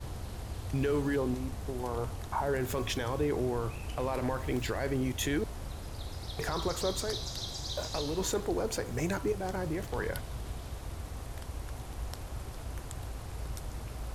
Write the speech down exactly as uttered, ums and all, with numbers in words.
no real need for higher end functionality or a lot of marketing driving you to a complex website, a little simple website may not be a bad idea for you.